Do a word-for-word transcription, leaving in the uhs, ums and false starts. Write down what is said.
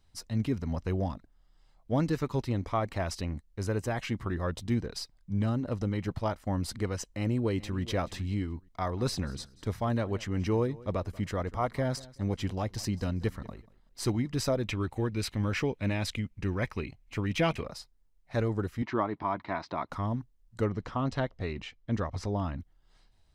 and give them what they want. One difficulty in podcasting is that it's actually pretty hard to do this. None of the major platforms give us any way to reach out to you, our listeners, to find out what you enjoy about the Futurati podcast and what you'd like to see done differently. So we've decided to record this commercial and ask you directly to reach out to us. Head over to futurati podcast dot com, go to the contact page, and drop us a line.